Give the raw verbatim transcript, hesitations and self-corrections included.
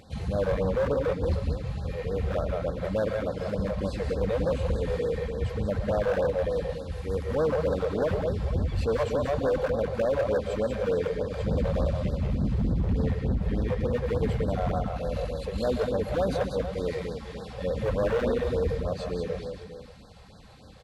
nada en verde, la primera la primera noticia que tenemos es un mercado que es nuevo para el Uruguay y se va sumando a otro mercado de opciones de exportación de ganadería. Evidentemente es una señal de confianza porque Uruguay hace